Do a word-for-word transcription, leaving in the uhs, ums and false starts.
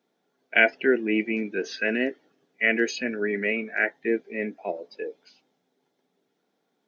After leaving the Senate, Anderson remained active in politics.